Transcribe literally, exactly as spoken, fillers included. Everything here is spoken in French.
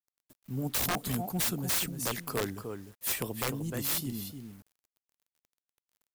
montrant une consommation d'alcool furent bannis des films.